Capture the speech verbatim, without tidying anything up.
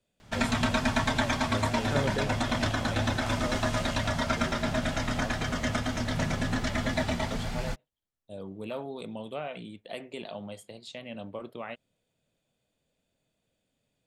آه، ولو الموضوع يتأجل او ما يستاهلش، يعني انا برضو عايز